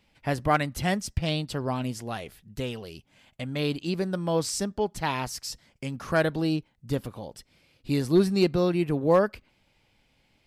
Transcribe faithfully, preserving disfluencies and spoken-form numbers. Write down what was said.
has brought intense pain to Ronnie's life daily and made even the most simple tasks incredibly difficult. He is losing the ability to work